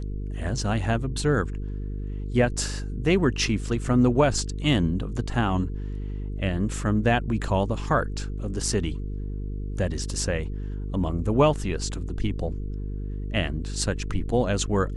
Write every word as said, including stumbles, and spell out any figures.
as I have observed. Yet they were chiefly from the west end of the town, and from that we call the heart of the city, that is to say, among the wealthiest of the people, and such people as were